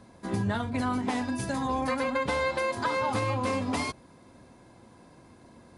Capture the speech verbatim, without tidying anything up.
knocking on heaven's door.